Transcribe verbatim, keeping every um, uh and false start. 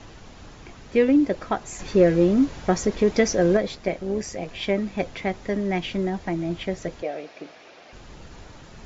During the court's hearing, prosecutors alleged that Wu's action had threatened national financial security.